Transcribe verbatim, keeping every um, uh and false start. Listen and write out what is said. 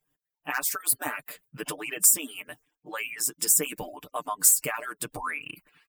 Astro's mech, the deleted scene, lays disabled among scattered debris.